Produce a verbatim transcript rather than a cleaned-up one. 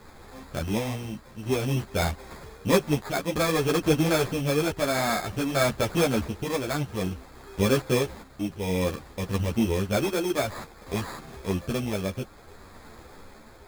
También guionista. Netflix ha comprado los derechos de una de sus novelas para hacer una adaptación, El susurro del ángel. Por estos y por otros motivos. David Olivas es el premio Albacete.